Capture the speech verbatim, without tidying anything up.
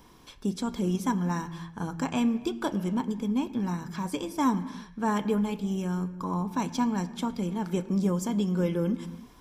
thì cho thấy rằng là uh, các em tiếp cận với mạng Internet là khá dễ dàng. Và điều này thì uh, có phải chăng là cho thấy là việc nhiều gia đình người lớn